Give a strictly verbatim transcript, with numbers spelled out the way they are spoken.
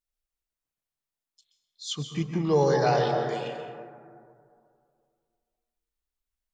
Su título era este.